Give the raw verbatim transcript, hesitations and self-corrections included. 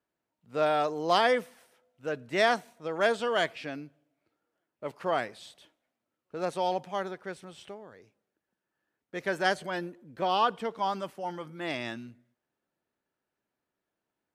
the life, the death, the resurrection of Christ. Because that's all a part of the Christmas story. Because that's when God took on the form of man